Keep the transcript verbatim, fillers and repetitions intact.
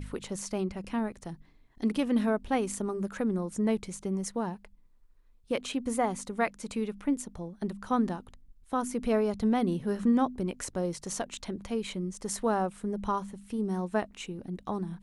which has stained her character, and given her a place among the criminals noticed in this work. Yet she possessed a rectitude of principle and of conduct far superior to many who have not been exposed to such temptations to swerve from the path of female virtue and honour.